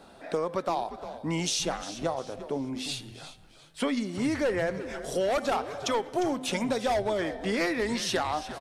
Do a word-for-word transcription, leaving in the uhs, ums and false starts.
得不到你想要的东西呀。所以一个人活着就不停地要为别人想。